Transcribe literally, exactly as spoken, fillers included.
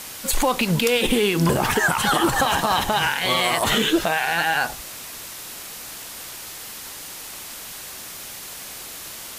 It's fucking game.